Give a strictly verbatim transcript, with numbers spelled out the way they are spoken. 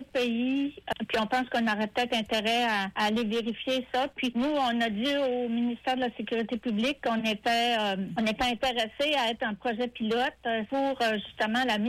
pays. Puis on pense qu'on aurait peut-être intérêt à, à aller vérifier ça. Puis nous, on a dit au ministère de la Sécurité publique qu'on était, euh, on était intéressés à être un projet pilote pour euh, justement la mise